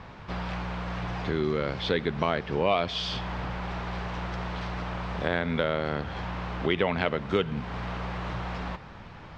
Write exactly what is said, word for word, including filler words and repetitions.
to uh, say goodbye to us, and uh, we don't have a good